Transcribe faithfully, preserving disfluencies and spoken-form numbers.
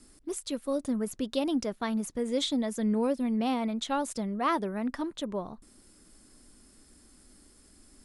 Mister Fulton was beginning to find his position as a northern man in Charleston rather uncomfortable.